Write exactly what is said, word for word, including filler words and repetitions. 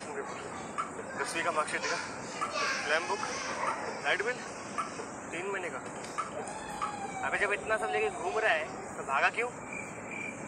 दसवीं का मार्कशीट लिखा, क्लैम बुक, लाइट बिल तीन महीने का। अबे जब इतना सब लेके घूम रहा है तो भागा क्यों?